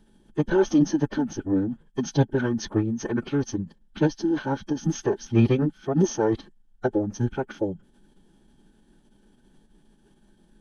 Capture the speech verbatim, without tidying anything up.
They passed into the concert room and stood behind screens and a curtain, close to the half-dozen steps leading, from the side, up onto the platform.